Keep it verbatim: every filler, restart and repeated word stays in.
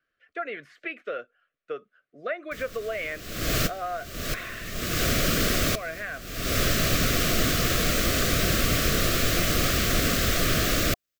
don't even speak the the language of the land. Uh, four and a half.